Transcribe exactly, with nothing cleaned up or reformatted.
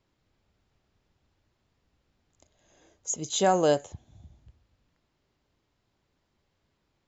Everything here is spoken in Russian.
свеча лед